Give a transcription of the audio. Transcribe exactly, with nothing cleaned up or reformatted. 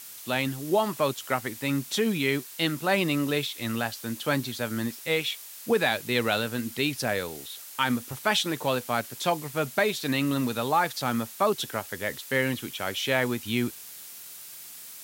Displaying one photographic thing to you in plain English in less than twenty-seven minutes-ish without the irrelevant details. I'm a professionally qualified photographer based in England with a lifetime of photographic experience which I share with you